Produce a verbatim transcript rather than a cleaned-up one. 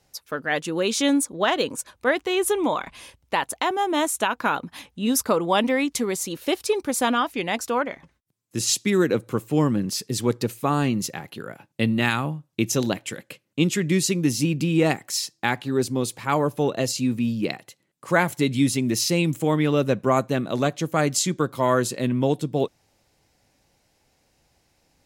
For graduations, weddings, birthdays, and more. That's M M S dot com. Use code WONDERY to receive fifteen percent off your next order. The spirit of performance is what defines Acura. And now, it's electric. Introducing the Z D X, Acura's most powerful S U V yet. Crafted using the same formula that brought them electrified supercars and multiple